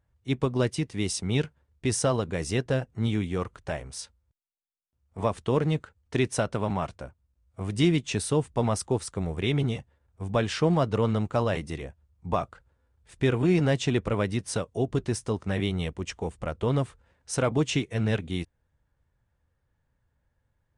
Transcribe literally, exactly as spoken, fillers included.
и поглотит весь мир, писала газета Нью-Йорк Таймс. Во вторник, тридцатого марта, в девять часов по московскому времени, в Большом адронном коллайдере, БАК, впервые начали проводиться опыты столкновения пучков протонов с рабочей энергией